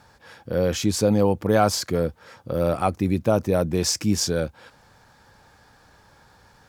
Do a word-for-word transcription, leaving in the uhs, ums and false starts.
și să ne oprească activitatea deschisă.